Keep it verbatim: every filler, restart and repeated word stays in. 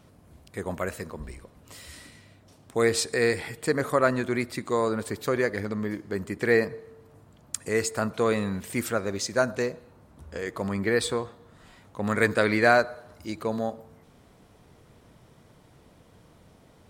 que comparecen conmigo. Pues eh, este mejor año turístico de nuestra historia, que es el dos mil veintitrés, es tanto en cifras de visitantes, eh, como ingresos, como en rentabilidad y como